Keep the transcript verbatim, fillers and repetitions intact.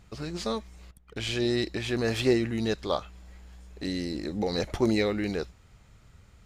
Par exemple, j'ai j'ai mes vieilles lunettes là. Et bon, mes premières lunettes.